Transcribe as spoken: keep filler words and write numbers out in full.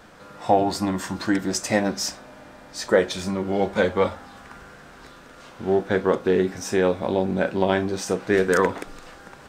holes in them from previous tenants, scratches in the wallpaper. The wallpaper up there, you can see along that line just up there, they're all